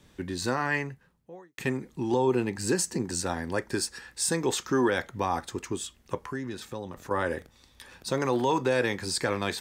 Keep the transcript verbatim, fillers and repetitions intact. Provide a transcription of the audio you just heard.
design, or you can load an existing design like this single screw rack box, which was a previous Filament Friday. So I'm going to load that in because it's got a nice